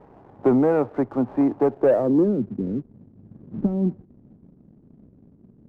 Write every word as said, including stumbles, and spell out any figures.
the mirror frequency that there are mirrors there sounds